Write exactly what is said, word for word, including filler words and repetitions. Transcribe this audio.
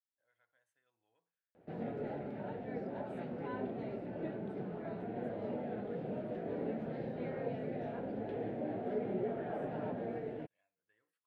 Eu já conheço a Elô. Daí eu fico